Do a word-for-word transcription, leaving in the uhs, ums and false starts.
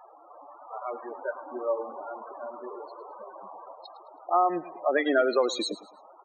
How do you affect your own and, and your system? Um, I think, you know, there's obviously some